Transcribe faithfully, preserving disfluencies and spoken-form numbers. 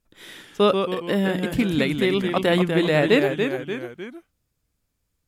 Så uh, i tillegg til at jeg jubilerer